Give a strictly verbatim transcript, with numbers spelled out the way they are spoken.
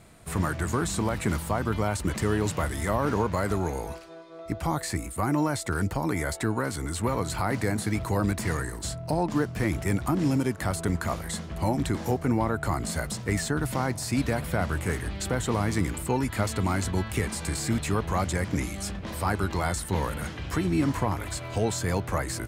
From our diverse selection of fiberglass materials by the yard or by the roll, epoxy, vinyl ester, and polyester resin, as well as high-density core materials. All Grip paint in unlimited custom colors. Home to Open Water Concepts, a certified C-Deck fabricator specializing in fully customizable kits to suit your project needs. Fiberglass Florida. Premium products, wholesale prices.